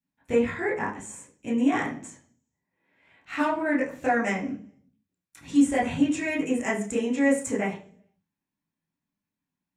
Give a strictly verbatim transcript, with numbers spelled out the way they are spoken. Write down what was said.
They hurt us in the end. Howard Thurman, he said, hatred is as dangerous to the